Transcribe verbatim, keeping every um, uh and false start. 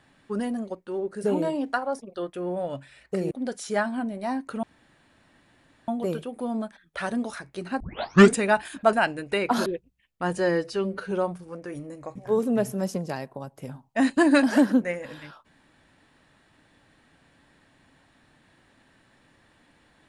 보내는 것도 그 네. 성향에 따라서도 좀 그 네. 좀 더 지향하느냐 그런 그런 것도 네. 쪼끔은 다른 것 같긴 하죠. 제가 마음에 안 드는데 그 아. 맞아요. 좀 그런 부분도 있는 것 무슨 같아요. 말씀하시는지 알 것 같아요. 네 네.